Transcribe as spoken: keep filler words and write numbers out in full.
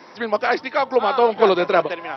mismo, ha explicado Clomatón con lo de Trump.